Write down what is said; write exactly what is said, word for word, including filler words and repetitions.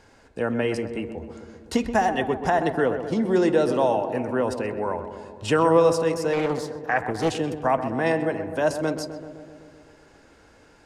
They're amazing people. Teek Patnick with Patnick Realty. He really does it all in the real estate world. General real estate sales, acquisitions, property management, investments.